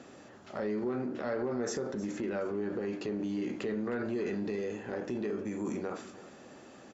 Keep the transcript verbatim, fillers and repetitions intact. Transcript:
I want I want myself to be fit lah, whereby it can be can run here and there. I think that will be good enough.